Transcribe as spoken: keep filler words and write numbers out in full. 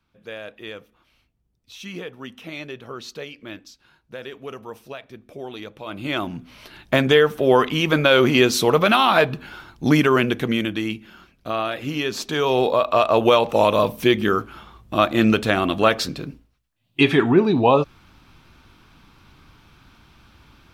that if she had recanted her statements, that it would have reflected poorly upon him. And therefore, even though he is sort of an odd leader in the community, uh, he is still a, a well thought of figure uh, in the town of Lexington. If it really was